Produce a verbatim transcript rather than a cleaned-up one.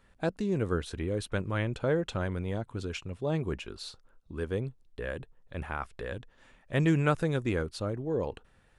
At the university, I spent my entire time in the acquisition of languages, living, dead, and half-dead, and knew nothing of the outside world.